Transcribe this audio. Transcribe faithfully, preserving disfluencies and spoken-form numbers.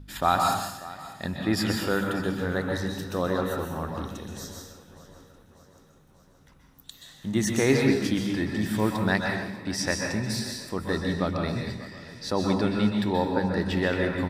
fast, and please refer to the prerequisite tutorial for more details. In this case, we keep the default Mac A P I settings for the debug link, so we don't need to open the G L A